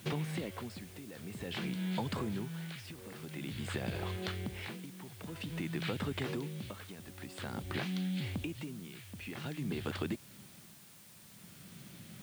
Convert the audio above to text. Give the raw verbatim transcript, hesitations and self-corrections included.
pensez à consulter la messagerie Entre nous sur votre téléviseur. Et pour profiter de votre cadeau, rien de plus simple. Éteignez puis rallumez votre dé...